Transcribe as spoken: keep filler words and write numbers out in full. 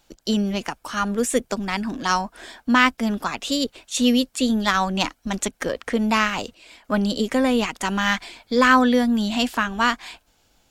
อินไปกับความรู้สึกตรงนั้นของเรามากเกินกว่าที่ชีวิตจริงเราเนี่ยมันจะเกิดขึ้นได้วันนี้อีก็เลยอยากจะมาเล่าเรื่องนี้ให้ฟังว่า